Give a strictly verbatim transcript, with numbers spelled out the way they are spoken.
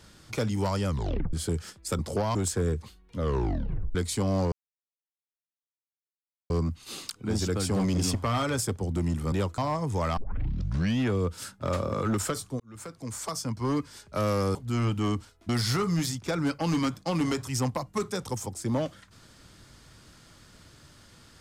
Calivoirien, c'est Stade trois, c'est euh, l'élection, euh, les élections municipales, c'est pour deux mille vingt et un, voilà. Puis euh, euh, le fait qu'on le fait qu'on fasse un peu euh, de, de de jeu musical, mais en ne en ne maîtrisant pas peut-être forcément